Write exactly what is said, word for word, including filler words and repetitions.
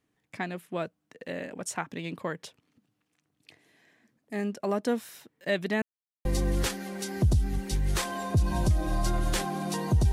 kind of what uh, what's happening in court. And a lot of evidence